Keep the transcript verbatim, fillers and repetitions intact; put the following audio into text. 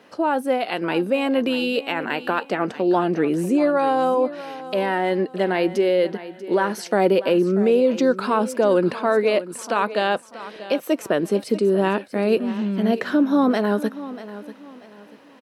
closet and my vanity, and I got down to laundry zero, and then I did last Friday a major Costco and Target stock up. It's expensive to do that, right? And I come home and I was like,